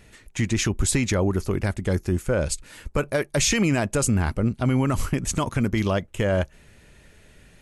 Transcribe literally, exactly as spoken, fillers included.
judicial procedure I would have thought you'd have to go through first. But uh, assuming that doesn't happen, I mean, we're not. It's not going to be like. Uh,